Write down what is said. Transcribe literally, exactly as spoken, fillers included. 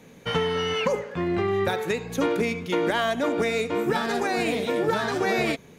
That little piggy ran away, ran away, ran away.